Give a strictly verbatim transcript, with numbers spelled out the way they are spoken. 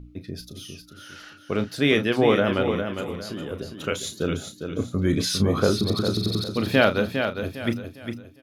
i Kristus. Och den tredje var det här med, det här med tröst eller uppbyggelse som själv. Och det fjärde, fjärde ett vitt, vitt